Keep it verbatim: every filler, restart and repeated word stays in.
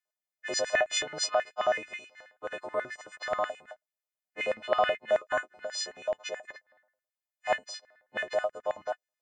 His affections like ivy were the growth of time. They implied no aptness in the object. Hence, no doubt the bombastic